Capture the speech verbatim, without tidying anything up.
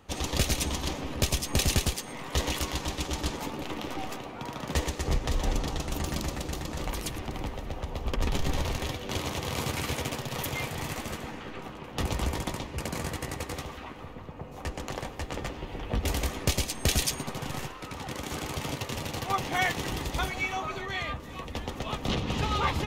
Coming in over the rim!